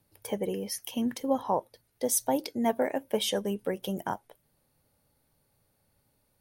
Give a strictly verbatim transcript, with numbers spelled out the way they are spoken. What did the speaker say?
activities came to a halt despite never officially breaking up.